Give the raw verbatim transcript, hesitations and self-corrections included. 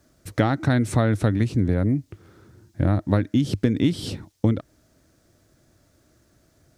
auf gar keinen Fall verglichen werden, ja, weil ich bin ich und